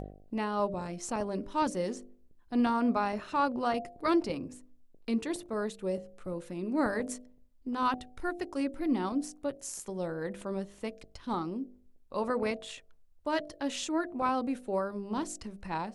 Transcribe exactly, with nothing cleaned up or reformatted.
now by silent pauses, anon by hog-like gruntings, interspersed with profane words, not perfectly pronounced but slurred from a thick tongue, over which, but a short while before, must have passed